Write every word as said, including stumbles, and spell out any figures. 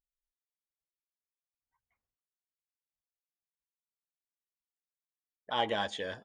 I gotcha.